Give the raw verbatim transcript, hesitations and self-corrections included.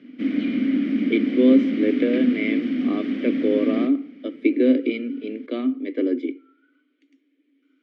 It was later named after Cora, a figure in Inca mythology.